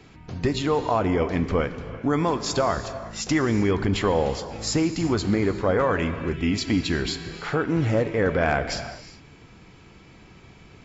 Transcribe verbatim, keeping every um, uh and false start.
Digital audio input, remote start, steering wheel controls. Safety was made a priority with these features. Curtain head airbags,